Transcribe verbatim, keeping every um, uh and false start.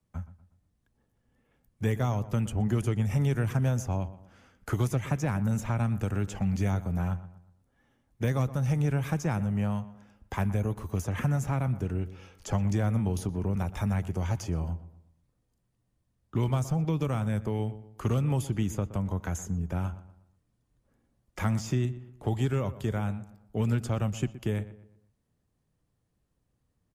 내가 어떤 종교적인 행위를 하면서 그것을 하지 않는 사람들을 정죄하거나 내가 어떤 행위를 하지 않으며 반대로 그것을 하는 사람들을 정죄하는 모습으로 나타나기도 하지요. 로마 성도들 안에도 그런 모습이 있었던 것 같습니다. 당시 고기를 얻기란 오늘처럼 쉽게